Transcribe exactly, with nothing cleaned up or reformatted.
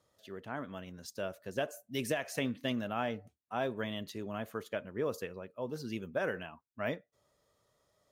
your retirement money and this stuff. Cause that's the exact same thing that I, I ran into when I first got into real estate. I was like, oh, this is even better now. Right.